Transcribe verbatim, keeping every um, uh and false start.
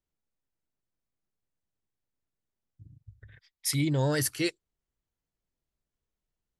Sí, no, es que